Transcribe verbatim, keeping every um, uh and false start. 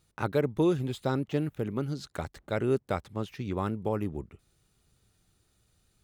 اگر بہٕ ہِندوستان چٮ۪ن فِلمن ہٕنٛز کتھ کرٕ تتھ منٛز چھُ یِوان بالی وُڈ۔